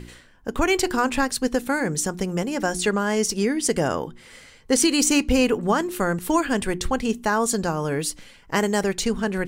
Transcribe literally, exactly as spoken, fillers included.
according to contracts with the firm, something many of us surmised years ago. The C D C paid one firm four hundred twenty thousand dollars and another two hundred